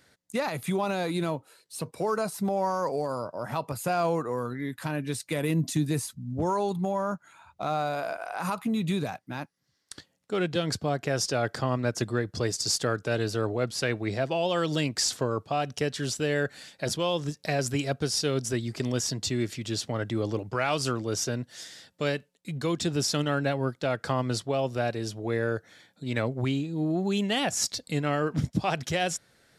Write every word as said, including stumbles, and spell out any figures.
yeah, if you want to, you know, support us more or or help us out, or you kind of just get into this world more, uh, how can you do that, Matt? Go to dunks podcast dot com. That's a great place to start. That is our website. We have all our links for our podcatchers there, as well as the episodes that you can listen to if you just want to do a little browser listen. But go to the sonar network dot com as well. That is where, you know, we we nest in our podcast.